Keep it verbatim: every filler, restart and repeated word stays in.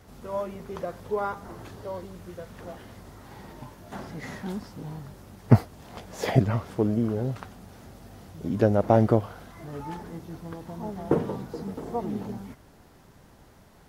توحيد التقوى توحيد التقوى. C'est fin ça. C'est la folie, hein. Il n'en a pas encore.